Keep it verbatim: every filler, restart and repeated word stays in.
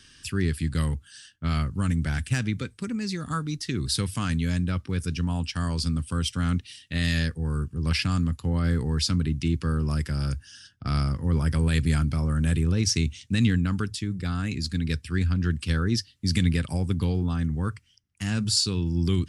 three if you go uh, running back heavy, but put him as your R B two. So fine, you end up with a Jamal Charles in the first round, uh, or LaShawn McCoy, or somebody deeper like a uh, or like a Le'Veon Bell or an Eddie Lacy. And then your number two guy is going to get three hundred carries. He's going to get all the goal line work. Absolutely.